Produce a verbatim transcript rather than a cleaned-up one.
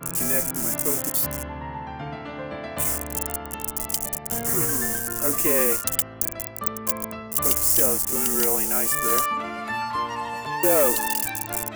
connect my focus. Okay. Focus cell is doing really nice there. So,